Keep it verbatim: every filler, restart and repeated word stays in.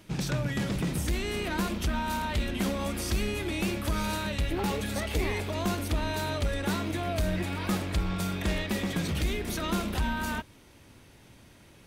So you can see I'm trying, you won't see me crying. I'll just keep on smiling, I'm good, and it just keeps on.